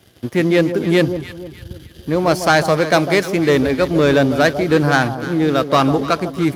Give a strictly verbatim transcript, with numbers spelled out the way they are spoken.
thiên nhiên tự nhiên. Nếu mà sai so với cam kết xin đền lại gấp mười lần giá trị đơn hàng cũng như là toàn bộ các cái chi